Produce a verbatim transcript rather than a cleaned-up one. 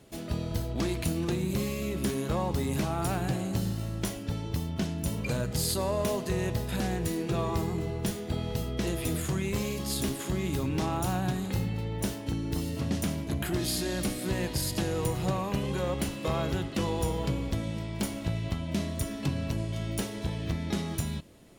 We can leave it all behind. That's all depending on if you're free to free your mind. The crucifix still hung up by the door.